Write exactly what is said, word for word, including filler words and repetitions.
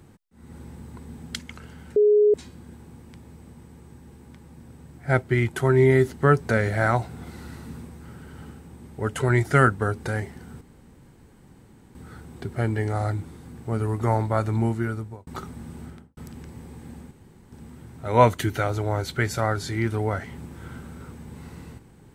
Happy twenty-eighth birthday, Hal. Or twenty-third birthday. Depending on whether we're going by the movie or the book. I love two thousand one: A Space Odyssey either way.